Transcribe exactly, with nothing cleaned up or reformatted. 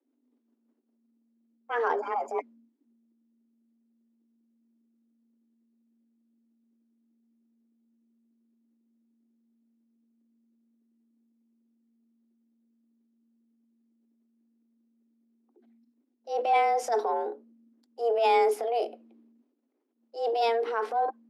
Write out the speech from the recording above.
看好它的价格。一边是红，一边是绿，一边怕风，